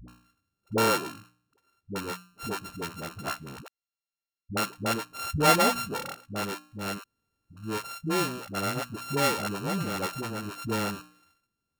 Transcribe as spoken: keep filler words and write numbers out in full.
Merely. When it was like that man. When it went up there, when it went this thing, and I have to say, on the one hand, I can't understand